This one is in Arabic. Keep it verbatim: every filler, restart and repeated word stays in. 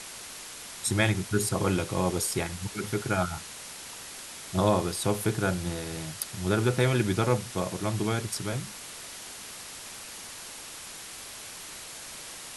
سيماني كنت لسه هقول لك، اه بس يعني هو الفكره. اه بس هو الفكره ان المدرب ده تقريبا اللي بيدرب اورلاندو بايرتس باين.